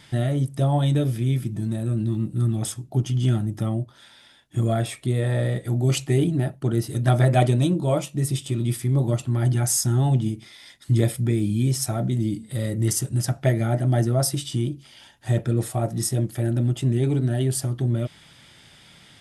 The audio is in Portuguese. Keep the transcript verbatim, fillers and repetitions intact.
né? E tão ainda vívido, né? No, no nosso cotidiano. Então, eu acho que é, eu gostei, né? Por esse, na verdade, eu nem gosto desse estilo de filme, eu gosto mais de ação, de, de F B I, sabe? De, é, nesse, nessa pegada, mas eu assisti, é, pelo fato de ser a Fernanda Montenegro, né? E o Selton Mello.